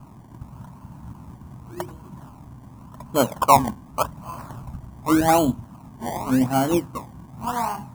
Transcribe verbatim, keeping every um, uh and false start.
Yes, come. Hai hai. Hai hari tu.